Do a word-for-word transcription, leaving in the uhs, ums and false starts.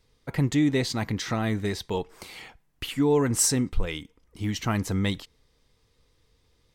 I can do this and I can try this, but pure and simply, he was trying to make